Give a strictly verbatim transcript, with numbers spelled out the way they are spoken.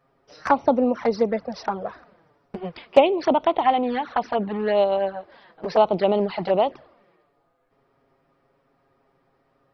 خاصة بالمحجبات إن شاء الله. كاين مسابقات عالمية خاصة بمسابقة جمال المحجبات؟